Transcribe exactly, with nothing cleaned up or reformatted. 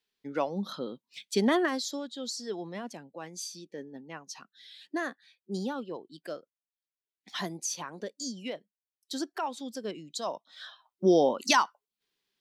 融合。简单来说，就是我们要讲关系的能量场，那你要有一个很强的意愿，就是告诉这个宇宙，我要